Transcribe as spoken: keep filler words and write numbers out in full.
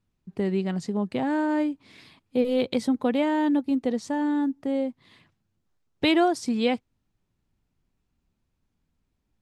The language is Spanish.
te digan así como que, ay, eh, es un coreano, qué interesante. Pero si llegas,